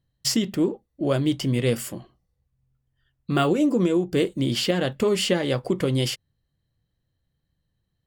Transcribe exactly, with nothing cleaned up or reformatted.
msitu wa miti mirefu. Mawingu meupe ni ishara tosha ya kutonyesha.